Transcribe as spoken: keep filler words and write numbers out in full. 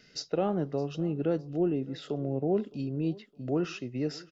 Страны должны играть более весомую роль и иметь больший вес